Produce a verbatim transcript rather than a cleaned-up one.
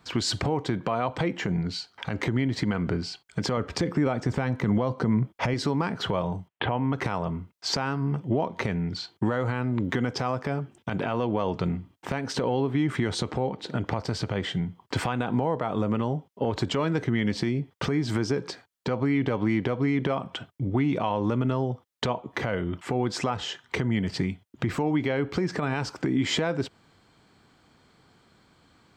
was supported by our patrons and community members. And so I'd particularly like to thank and welcome Hazel Maxwell, Tom McCallum, Sam Watkins, Rohan Gunatalika, and Ella Weldon. Thanks to all of you for your support and participation. To find out more about Liminal or to join the community, please visit www.weareliminal.co forward slash community. Before we go, please can I ask that you share this